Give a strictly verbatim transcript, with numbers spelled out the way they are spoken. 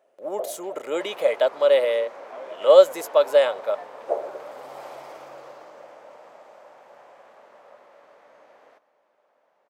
उठ-सूट ready खेळटात मरे हे, लज दिसपाक जाय हांकां.